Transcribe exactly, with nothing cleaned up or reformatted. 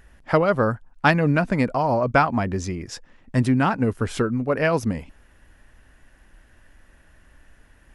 However, I know nothing at all about my disease, and do not know for certain what ails me.